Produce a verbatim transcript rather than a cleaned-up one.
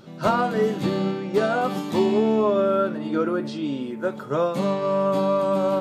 Hallelujah for, then you go to a G, the cross.